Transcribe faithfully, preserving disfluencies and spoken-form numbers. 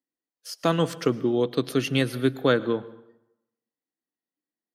"Stanowczo było to coś niezwykłego."